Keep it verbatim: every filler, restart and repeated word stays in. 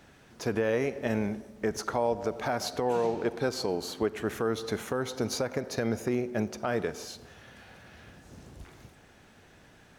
today, and it's called the Pastoral Epistles, which refers to First and Second Timothy and Titus.